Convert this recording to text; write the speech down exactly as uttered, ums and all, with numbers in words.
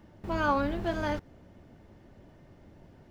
เปล่าไม่เป็นไร